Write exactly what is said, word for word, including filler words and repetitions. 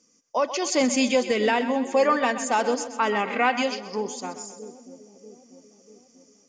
Ocho sencillos del álbum fueron lanzados a las radios rusas.